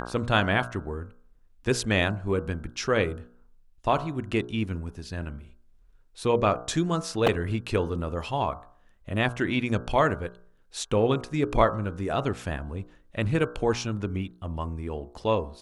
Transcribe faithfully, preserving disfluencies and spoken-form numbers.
Some time afterward, this man who had been betrayed thought he would get even with his enemy. So about two months later, he killed another hog, and after eating a part of it, stole into the apartment of the other family and hid a portion of the meat among the old clothes.